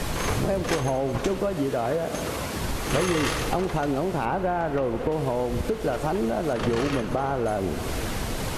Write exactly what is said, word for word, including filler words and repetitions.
Mấy ông cô hồn chứ có gì đợi á. Bởi vì ông thần ông thả ra rồi cô hồn, tức là thánh đó, là dụ mình ba lần.